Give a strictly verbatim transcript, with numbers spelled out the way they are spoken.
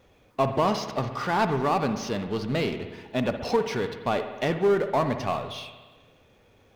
A bust of Crabb Robinson was made, and a portrait by Edward Armitage.